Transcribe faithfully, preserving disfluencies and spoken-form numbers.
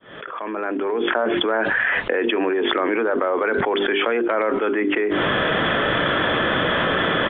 کاملا درست هست و جمهوری اسلامی رو در برابر پرسش‌های قرار داده که